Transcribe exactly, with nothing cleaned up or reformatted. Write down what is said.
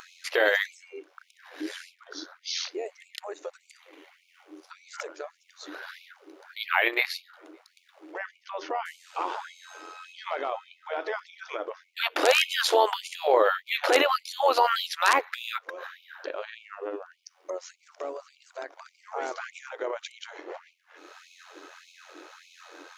Scary. Yeah, always fun. You hiding this? That's right. Oh, you like, oh, well, I think I can use leather. You played this one before. You played it when you was on his MacBook. Hell yeah, you remember. Bro, bro wasn't his MacBook. Alright, I gotta go back to you.